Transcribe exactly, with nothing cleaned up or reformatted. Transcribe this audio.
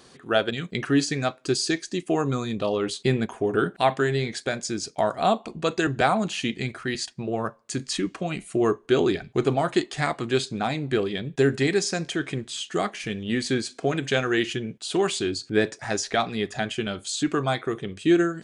revenue increasing up to sixty-four million dollars in the quarter. Operating expenses are up, but their balance sheet increased more to two point four billion dollars. With a market cap of just nine billion dollars, their data center construction uses point of generation sources that has gotten the attention of Supermicro Computer